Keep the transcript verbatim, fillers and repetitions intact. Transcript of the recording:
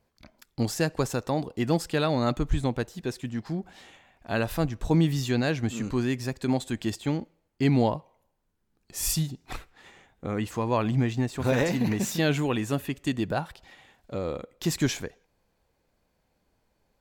on sait à quoi s'attendre. Et dans ce cas-là, on a un peu plus d'empathie parce que du coup, à la fin du premier visionnage, je me suis mmh. posé exactement cette question. Et moi, si, euh, il faut avoir l'imagination ouais. fertile, mais si un jour les infectés débarquent, euh, qu'est-ce que je fais ?